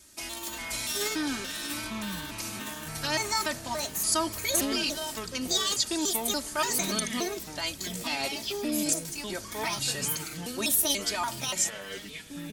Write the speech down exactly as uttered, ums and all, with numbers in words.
I love it, but it's so crispy. And the ice cream is still frozen. Thank you, Patty. You're precious. We send y'all best.